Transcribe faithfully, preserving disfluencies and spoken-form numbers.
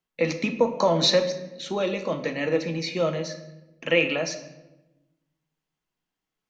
El tipo concept suele contener definiciones, reglas